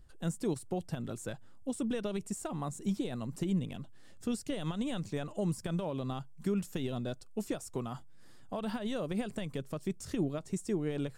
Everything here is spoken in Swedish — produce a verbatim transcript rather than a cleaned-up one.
en stor sporthändelse och så bläddrar vi tillsammans igenom tidningen. För hur skrev man egentligen om skandalerna, guldfirandet och fiaskorna? Ja, det här gör vi helt enkelt för att vi tror att historielektioner